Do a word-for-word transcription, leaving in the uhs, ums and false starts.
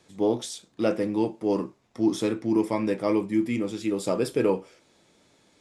Xbox la tengo por pu- ser puro fan de Call of Duty, no sé si lo sabes, pero